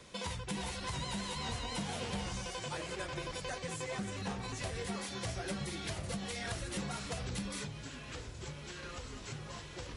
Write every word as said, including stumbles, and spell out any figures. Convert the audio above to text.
Hay una pibita que se hace la puchera, a los pibos que hacen de bajón.